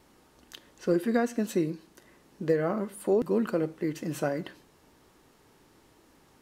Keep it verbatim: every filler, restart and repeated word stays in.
So if you guys can see, there are four gold color plates inside.